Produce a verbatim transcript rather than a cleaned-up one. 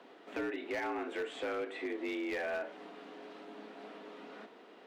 thirty gallons or so to the uh,